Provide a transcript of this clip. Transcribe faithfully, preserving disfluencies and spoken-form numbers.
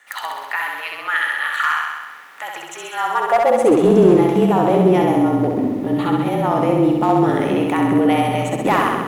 ของการเลี้ยงหมานะคะแต่จริงๆแล้วมันก็เป็นสิ่งที่ดีนะที่เราได้มีอะไรมาหมุนมันทำให้เราได้มีเป้าหมายในการดูแลอะไรสักอย่าง